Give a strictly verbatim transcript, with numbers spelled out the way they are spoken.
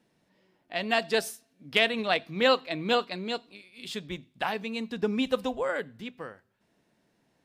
And not just getting like milk and milk and milk. You should be diving into the meat of the word deeper.